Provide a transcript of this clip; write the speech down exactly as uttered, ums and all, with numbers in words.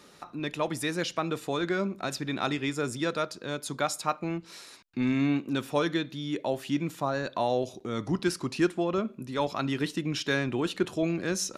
Eine, glaube ich, sehr, sehr spannende Folge, als wir den Alireza Siadat äh, zu Gast hatten. Mm, eine Folge, die auf jeden Fall auch äh, gut diskutiert wurde, die auch an die richtigen Stellen durchgedrungen ist.